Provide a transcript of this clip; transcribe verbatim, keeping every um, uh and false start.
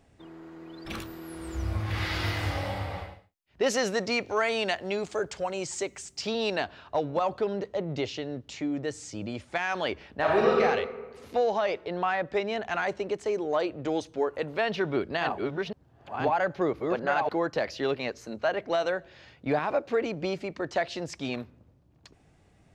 This is The Deep Rain, new for twenty sixteen, a welcomed addition to the C D family. Now, if we look at it, full height in my opinion, and I think it's a light dual sport adventure boot. Now, Uber's waterproof, but not Gore-Tex. You're looking at synthetic leather. You have a pretty beefy protection scheme.